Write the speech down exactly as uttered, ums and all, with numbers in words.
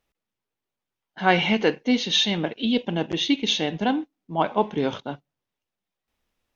Hy hat it dizze simmer iepene besikersintrum mei oprjochte.